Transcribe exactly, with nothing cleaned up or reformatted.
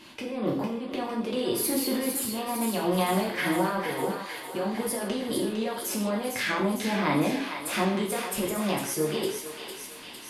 그는 공립병원들이 수술을 진행하는 역량을 강화하고 영구적인 인력 증원을 가능케 하는 장기적 재정 약속이